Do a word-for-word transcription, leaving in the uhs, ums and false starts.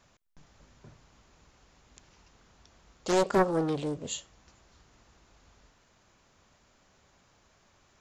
Ты никого не любишь.